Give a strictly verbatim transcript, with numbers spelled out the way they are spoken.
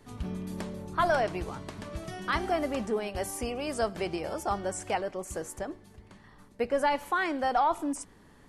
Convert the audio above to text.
Hello everyone. I'm going to be doing a series of videos on the skeletal system because I find that often